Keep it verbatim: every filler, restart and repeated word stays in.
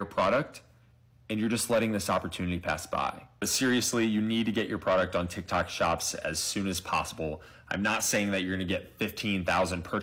product and you're just letting this opportunity pass by. But seriously, you need to get your product on TikTok Shops as soon as possible. I'm not saying that you're gonna get fifteen thousand purchases